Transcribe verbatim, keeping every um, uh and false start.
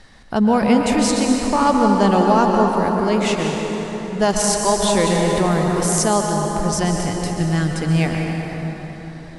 A more interesting problem than a walk over a glacier, thus sculptured and adorned, was seldom presented to the mountaineer.